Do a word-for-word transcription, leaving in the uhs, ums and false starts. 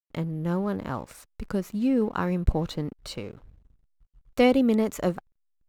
and no one else, because you are important too. thirty minutes of